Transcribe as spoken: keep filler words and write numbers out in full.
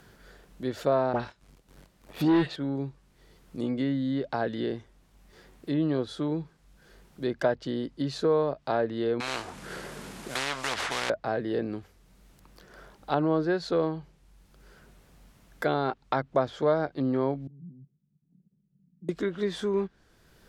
Befaa fiesu ningii aliye inyosu bekachi iso aliyemu aliyenu anuonzeso kan akpasua inyo ikrikrisu